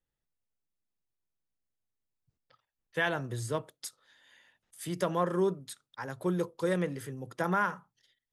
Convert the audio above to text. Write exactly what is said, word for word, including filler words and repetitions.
فعلا بالظبط. في تمرد على كل القيم اللي في المجتمع.